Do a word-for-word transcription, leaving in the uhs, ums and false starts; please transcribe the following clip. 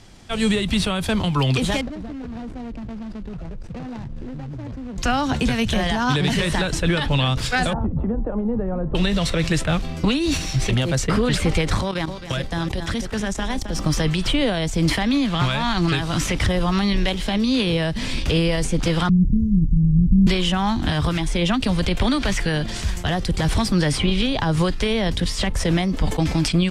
Interview V I P sur F M en blonde. Et Thor, il avait qu'à être là. Il avait qu'à être là, ça lui apprendra. Alors, tu, tu viens de terminer d'ailleurs la tournée Danse avec les stars. Oui, c'est bien passé. Cool, c'était trop bien. Ouais. C'était un peu triste que ça s'arrête parce qu'on s'habitue. C'est une famille, vraiment. Ouais, on, a, on s'est créé vraiment une belle famille et, et c'était vraiment des gens, euh, remercier les gens qui ont voté pour nous parce que voilà, toute la France nous a suivis, a voté euh, toute, chaque semaine pour qu'on continue.